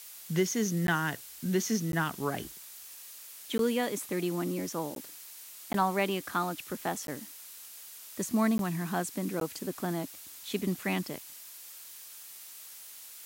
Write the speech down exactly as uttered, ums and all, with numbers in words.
This is not, this is not right. Julia is thirty-one years old and already a college professor. This morning when her husband drove to the clinic, she'd been frantic.